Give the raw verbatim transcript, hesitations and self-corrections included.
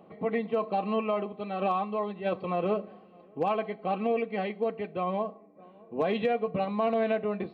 ఇప్పటి నుంచో కర్నూలులో అడుగుతున్నారు, ఆందోళన చేస్తున్నారు. వాళ్ళకి కర్నూలుకి హైకోర్టు ఇద్దాము, వైజాగ్ బ్రహ్మాండమైనటువంటి